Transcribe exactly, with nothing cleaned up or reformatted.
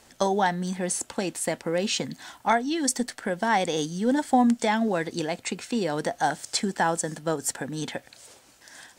zero point zero one meters plate separation are used to provide a uniform downward electric field of two thousand volts per meter.